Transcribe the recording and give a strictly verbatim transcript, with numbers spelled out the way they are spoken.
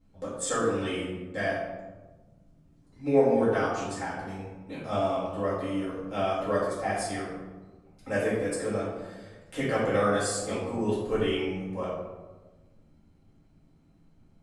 but certainly that more and more adoptions happening yeah. um, throughout the year, uh, throughout this past year. And I think that's going to kick up in earnest. You know, Google's putting, what,